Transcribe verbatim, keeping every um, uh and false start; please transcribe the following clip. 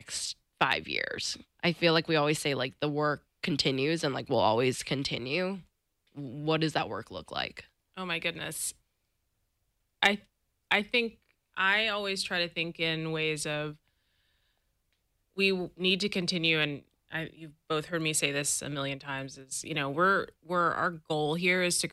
next five years. I feel like we always say like the work continues and like will always continue. What does that work look like? Oh my goodness. I I think I always try to think in ways of we need to continue, and I, you've both heard me say this a million times, is, you know, we're, we're, our goal here is to